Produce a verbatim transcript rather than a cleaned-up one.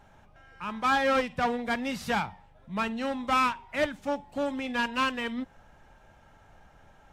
ambayo itaunganisha manyumba elfu kumi na nane